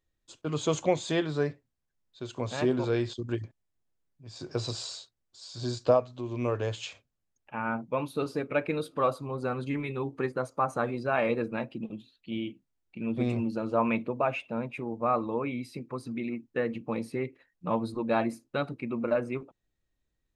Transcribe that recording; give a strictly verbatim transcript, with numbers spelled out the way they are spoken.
pelos seus conselhos aí. Seus É, conselhos pô. aí sobre esse- essas, esses estados do, do Nordeste. Ah, vamos torcer para que nos próximos anos diminua o preço das passagens aéreas, né? Que nos, que, que nos Sim, últimos anos aumentou bastante o valor e isso impossibilita de conhecer novos lugares, tanto aqui do Brasil